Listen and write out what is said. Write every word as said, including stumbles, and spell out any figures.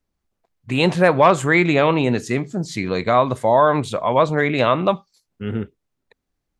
the internet was really only in its infancy. Like all the forums, I wasn't really on them. Mm-hmm.